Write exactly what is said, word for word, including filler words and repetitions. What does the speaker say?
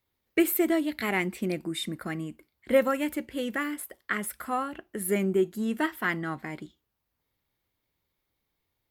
به صدای قرنطینه گوش می‌کنید. روایت پیوست از کار، زندگی و فناوری.